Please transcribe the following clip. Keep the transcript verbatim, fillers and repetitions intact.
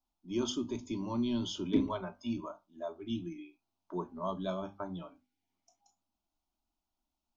Dio su testimonio en su lengua nativa, la bribri, pues no hablaba español.